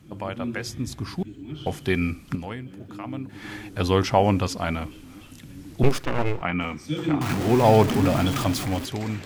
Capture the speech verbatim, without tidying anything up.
Mitarbeiter bestens geschult auf den neuen Programmen. Er soll schauen, dass eine Umstellung, eine, ja, ein Rollout oder eine Transformation